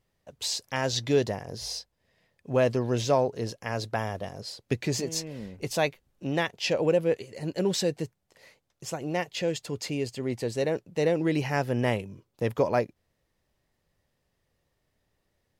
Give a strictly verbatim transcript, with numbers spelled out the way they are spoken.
as good as where the result is as bad as, because it's mm. it's like nacho or whatever, and, and also the it's like nachos, tortillas, Doritos. They don't they don't really have a name. They've got like